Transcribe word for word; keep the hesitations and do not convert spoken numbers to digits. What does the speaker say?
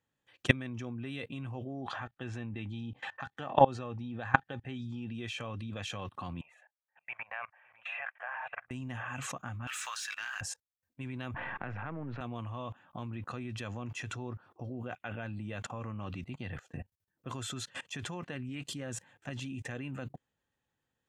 که من جمله این حقوق حق زندگی، حق آزادی و حق پیگیری شادی و شادکامی است. می‌بینم چقدر بین حرف و عمل فاصله است. می‌بینم از همون زمانها آمریکای جوان چطور حقوق اقلیت‌ها رو نادیده گرفته. به خصوص چطور در یکی از فجیع‌ترین و